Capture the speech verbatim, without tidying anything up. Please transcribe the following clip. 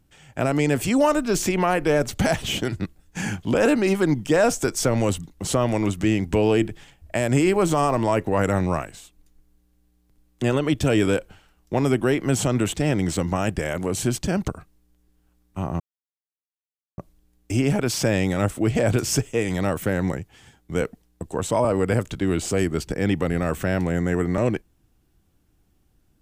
And I mean, if you wanted to see my dad's passion, let him even guess that someone was, someone was being bullied, and he was on him like white on rice. And let me tell you that one of the great misunderstandings of my dad was his temper. Uh, he had a saying, and we had a saying in our family that, of course, all I would have to do is say this to anybody in our family, and they would have known it.